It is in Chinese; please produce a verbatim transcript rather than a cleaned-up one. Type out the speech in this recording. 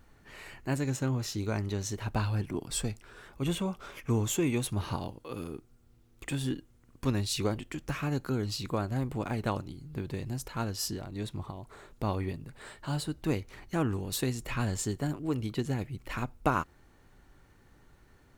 那这个生活习惯就是他爸会裸睡，我就说裸睡有什么好呃，就是不能习惯，就就他的个人习惯，他也不会爱到你，对不对？那是他的事啊，你有什么好抱怨的？他说对，要裸睡是他的事，但问题就在于他爸